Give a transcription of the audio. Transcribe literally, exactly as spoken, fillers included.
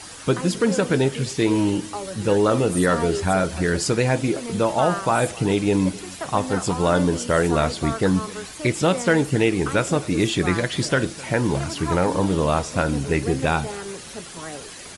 But this brings up an interesting dilemma the Argos have here. So they had the, the all five Canadian offensive linemen starting last week, and it's not starting Canadians. That's not the issue. They actually started ten last week, and I don't remember the last time they did that.